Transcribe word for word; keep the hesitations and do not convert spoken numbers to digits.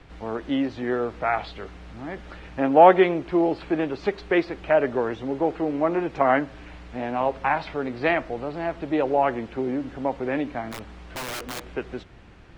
or easier, faster. Right? And logging tools fit into six basic categories, and we'll go through them one at a time, and I'll ask for an example. It doesn't have to be a logging tool. You can come up with any kind of tool that might fit this.